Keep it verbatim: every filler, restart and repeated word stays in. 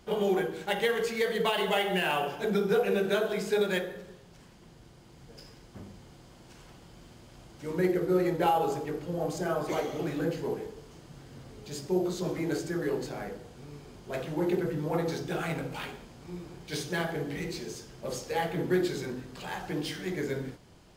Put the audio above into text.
Promoted. I guarantee everybody right now in the, in the Dudley Center that you'll make a million dollars if your poem sounds like Willie Lynch wrote it. Just focus on being a stereotype. Like you wake up every morning just dying to bite. Just snapping pictures of stacking riches and clapping triggers and